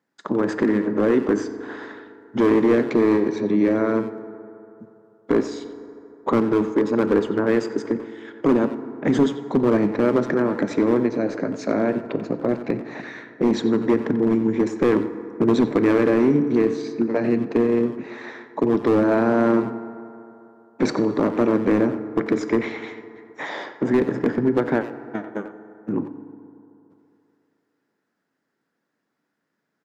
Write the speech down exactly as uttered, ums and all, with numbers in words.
como escribiendo ahí, pues yo diría que sería, pues, cuando fui a San Andrés una vez, que es que por allá, eso es como la gente va más que nada a vacaciones, a descansar y toda esa parte, es un ambiente muy, muy fiestero. Uno se pone a ver ahí y es la gente como toda, pues como toda parrandera, porque es que es que es, que es muy bacano.